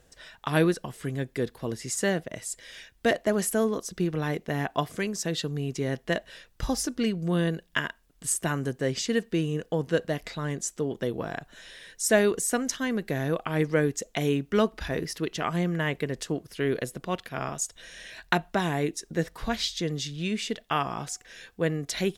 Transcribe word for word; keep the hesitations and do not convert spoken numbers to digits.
I was offering a good quality service, but there were still lots of people out there offering social media that possibly weren't at the standard they should have been, or that their clients thought they were. So some time ago, I wrote a blog post, which I am now going to talk through as the podcast, about the questions you should ask when taking